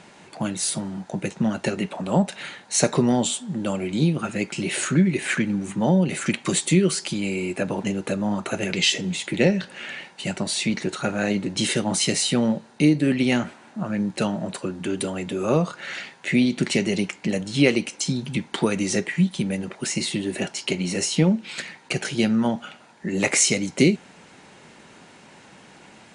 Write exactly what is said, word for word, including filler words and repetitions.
elles sont complètement interdépendantes. Ça commence dans le livre avec les flux, les flux de mouvement, les flux de posture, ce qui est abordé notamment à travers les chaînes musculaires. Vient ensuite le travail de différenciation et de lien en même temps entre dedans et dehors, puis toute la dialectique du poids et des appuis qui mène au processus de verticalisation. Quatrièmement, l'axialité.